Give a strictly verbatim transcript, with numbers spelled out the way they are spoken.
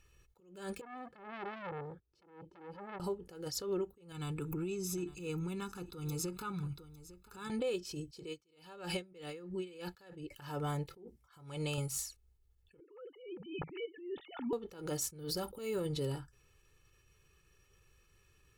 Kuruga nk'emyaka y'oburofa kireetenga obutagasi oburikwingana degrees emwe n'akatonyeze kamwe kandi eki kireetere habaho embura y'obwire y'akabi aha bantu hamwe n'ensi. Obutagasi nibuza kweyongyera